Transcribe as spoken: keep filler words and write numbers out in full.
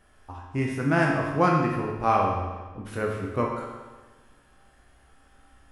He is the man of wonderful power, observed the cock.